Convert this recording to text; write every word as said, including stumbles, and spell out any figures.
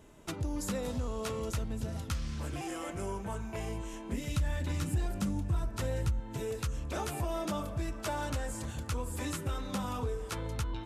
To say no, so me say money or no money, me I deserve to party. Yeah. No form of bitterness, go fist on my way.